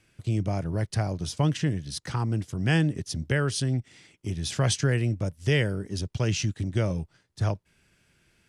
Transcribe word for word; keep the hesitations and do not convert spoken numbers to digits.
Talking about erectile dysfunction, it is common for men. It's embarrassing. It is frustrating, but there is a place you can go to help